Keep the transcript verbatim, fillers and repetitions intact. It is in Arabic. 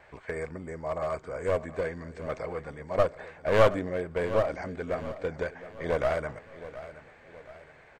الخير من الامارات، وايادي دائما مثل ما تعودنا الامارات ايادي بيضاء الحمد لله ممتده الى العالم.